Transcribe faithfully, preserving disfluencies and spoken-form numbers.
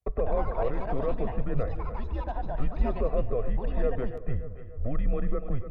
ଘରେ ଚୋର ପଶିବେ ନାହିଁ। ଦ୍ୱିତୀୟତଃ ଦହି ଖିଆ ବ୍ୟକ୍ତି ବୁଡ଼ି ମରିବାକୁ